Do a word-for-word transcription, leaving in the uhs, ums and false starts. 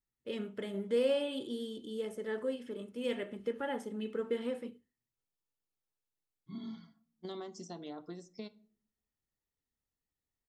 emprender y, y hacer algo diferente y de repente para ser mi propia jefe. No manches, amiga, pues es que